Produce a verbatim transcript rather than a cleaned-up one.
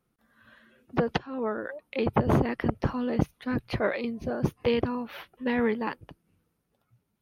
The tower is the second tallest structure in the state of Maryland.